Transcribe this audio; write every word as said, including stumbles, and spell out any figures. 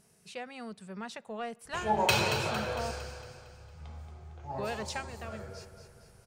אנטישמיות, ומה שקורה אצלנו, גוערת שם יותר מ...